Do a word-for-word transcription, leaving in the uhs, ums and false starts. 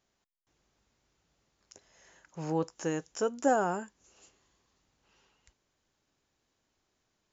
вот это да